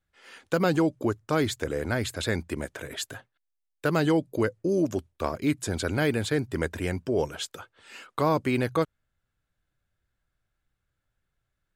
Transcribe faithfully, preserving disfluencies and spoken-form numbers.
Tämä joukkue taistelee näistä senttimetreistä. Tämä joukkue uuvuttaa itsensä näiden senttimetrien puolesta. Kaapii ne ka-